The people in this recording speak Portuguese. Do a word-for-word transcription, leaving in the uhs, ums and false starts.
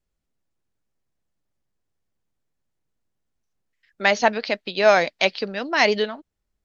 Mas sabe o que é pior? É que o meu marido não